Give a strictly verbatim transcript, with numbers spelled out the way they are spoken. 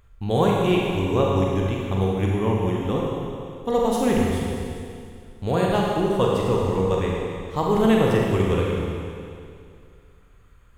মই এই ঘৰুৱা বৈদ্যুতিক সামগ্ৰীবোৰৰ মূল্যত অলপ আচৰিত হৈছোঁ। মই এটা সু-সজ্জিত ঘৰৰ বাবে সাৱধানে বাজেট কৰিব লাগিব।